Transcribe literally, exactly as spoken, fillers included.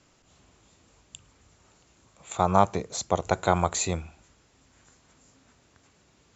фанаты спартака максим